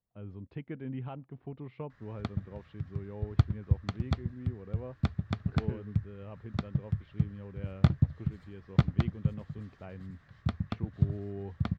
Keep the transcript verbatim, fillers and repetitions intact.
Also so ein Ticket in die Hand gefotoshoppt, wo halt dann drauf steht so, yo, ich bin jetzt auf dem Weg irgendwie, whatever. Und äh, hab hinten dann drauf geschrieben, yo, der Kuscheltier ist auf dem Weg und dann noch so einen kleinen Schoko